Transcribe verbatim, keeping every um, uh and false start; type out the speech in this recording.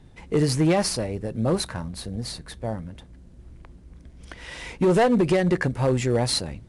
It is the essay that most counts in this experiment. You'll then begin to compose your essay.